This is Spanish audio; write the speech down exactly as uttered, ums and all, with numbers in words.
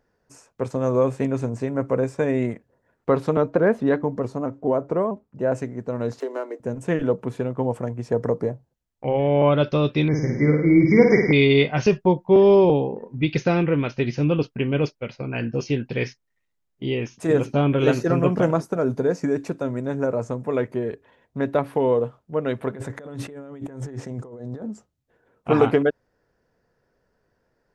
Persona dos Innocent Sin me parece, y Persona tres y ya con Persona cuatro ya se quitaron el Shin Megami Tensei y lo pusieron como franquicia propia. Ahora todo tiene sentido. Y fíjate que hace poco vi que estaban remasterizando los primeros Persona, el dos y el tres, y Sí, este, lo es- estaban le hicieron relanzando un para... remaster al tres y de hecho también es la razón por la que Metaphor, bueno, y porque sacaron Shin Megami Tensei cinco Vengeance, por lo que Ajá.